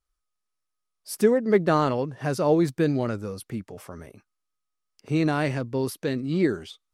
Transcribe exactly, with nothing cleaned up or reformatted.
Stuart McDonald has always been one of those people for me. He and I have both spent years